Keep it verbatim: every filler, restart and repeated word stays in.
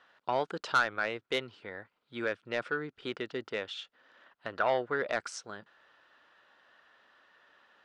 All the time I have been here, you have never repeated a dish, and all were excellent.